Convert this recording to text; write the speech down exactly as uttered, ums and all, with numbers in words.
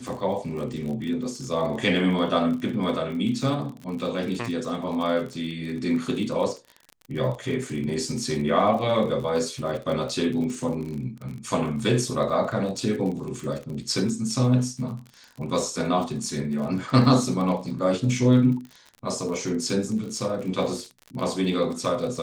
verkaufen oder die Immobilien, dass sie sagen, okay, nimm mir mal deine, gib mir mal deine Miete und dann rechne ich dir jetzt einfach mal die, den Kredit aus. Ja, okay, für die nächsten zehn Jahre, wer weiß, vielleicht bei einer Tilgung von, von einem Witz oder gar keiner Tilgung, wo du vielleicht nur die Zinsen zahlst. Ne? Und was ist denn nach den zehn Jahren? Dann hast du immer noch die gleichen Schulden, hast aber schön Zinsen bezahlt und hattest, hast weniger bezahlt als